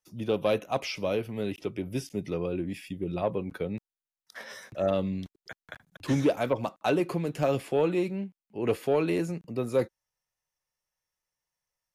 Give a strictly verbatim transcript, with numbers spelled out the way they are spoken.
wieder weit abschweifen, weil ich glaube, ihr wisst mittlerweile, wie viel wir labern können, ähm, tun wir einfach mal alle Kommentare vorlegen oder vorlesen und dann sagt